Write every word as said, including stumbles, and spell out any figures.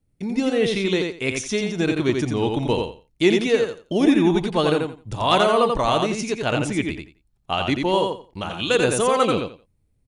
ഇന്തോനേഷ്യയിലെ exchange നിരക്ക് വെച്ച് നോക്കുമ്പോ എനിക്ക് ഒരു രൂപയ്ക്ക് പകരം ധാരാളം പ്രാദേശിക കറൻസി കിട്ടി. അതിപ്പോ നല്ല രസമാണല്ലോ.